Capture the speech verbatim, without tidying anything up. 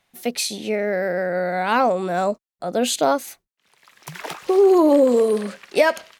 fix your, I don't know, other stuff? Ooh, yep,